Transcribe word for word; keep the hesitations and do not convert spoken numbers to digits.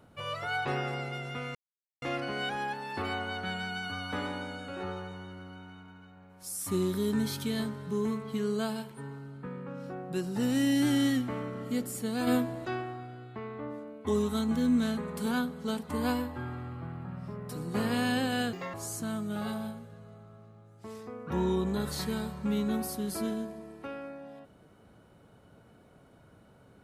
Sığınışken bu yıllar bilib yetsem, uyg'ondim men tog'larda tilab sana. Bu naqsha mening so'zim